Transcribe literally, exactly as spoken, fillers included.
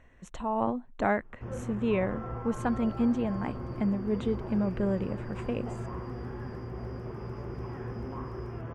He was tall, dark, severe, with something Indian-like in the rigid immobility of her face.